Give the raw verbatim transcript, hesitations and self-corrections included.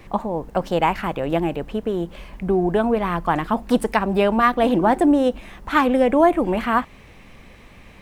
โอ้โหโอเคได้ค่ะเดี๋ยวยังไงเดี๋ยวพี่ไปดูเรื่องเวลาก่อนนะคะกิจกรรมเยอะมากเลยเห็นว่าจะมีพายเรือด้วยถูกไหมคะ